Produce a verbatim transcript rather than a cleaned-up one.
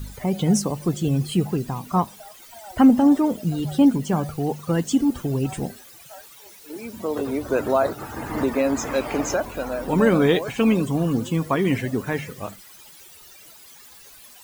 开诊所附近聚会祷告，他们当中以天主教徒和基督徒为主。我们认为生命从母亲怀孕时就开始了。